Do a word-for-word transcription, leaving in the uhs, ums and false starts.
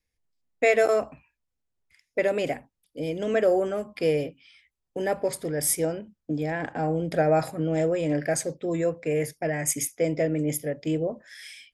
Pero, pero mira, eh, número uno, que una postulación ya a un trabajo nuevo y en el caso tuyo, que es para asistente administrativo,